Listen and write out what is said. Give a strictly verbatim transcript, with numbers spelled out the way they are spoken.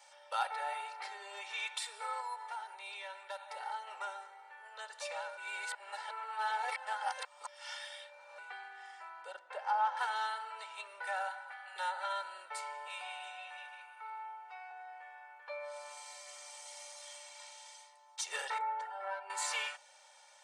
Badai kehidupan yang datang menerjang bertahan hingga nanti. Cerita si